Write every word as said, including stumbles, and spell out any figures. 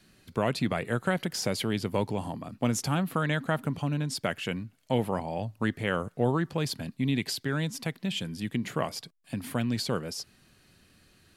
Brought to you by Aircraft Accessories of Oklahoma. When it's time for an aircraft component inspection, overhaul, repair, or replacement, you need experienced technicians you can trust and friendly service.